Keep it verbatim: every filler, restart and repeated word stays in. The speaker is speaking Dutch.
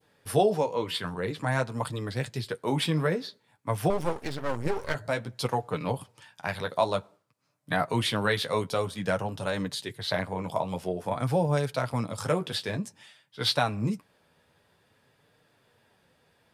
Volvo Ocean Race, maar ja, dat mag je niet meer zeggen. Het is de Ocean Race. Maar Volvo is er wel heel erg bij betrokken nog. Eigenlijk alle ja, Ocean Race auto's die daar rondrijden met stickers zijn gewoon nog allemaal Volvo. En Volvo heeft daar gewoon een grote stand. Ze staan niet